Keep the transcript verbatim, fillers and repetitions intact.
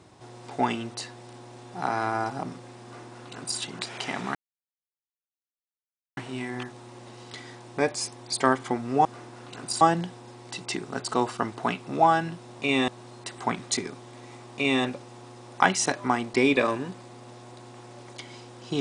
point, um, let's change the camera here. Let's start from one, that's one to two. Let's go from point one and to point two. And I set my datum